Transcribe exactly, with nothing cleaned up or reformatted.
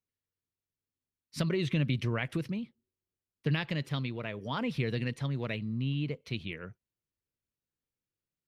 Somebody who's going to be direct with me. They're not going to tell me what I want to hear. They're going to tell me what I need to hear.